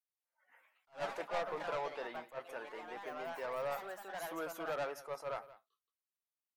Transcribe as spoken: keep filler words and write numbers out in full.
Arartekoa kontrabotere inpartzial eta independentea bada, zu hezur arabezkoa zara?